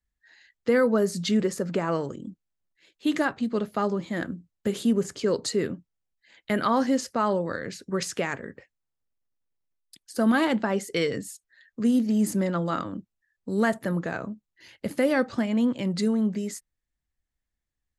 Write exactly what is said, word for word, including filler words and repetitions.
There was Judas of Galilee. He got people to follow him, but he was killed too, and all his followers were scattered. So my advice is, leave these men alone. Let them go. If they are planning and doing these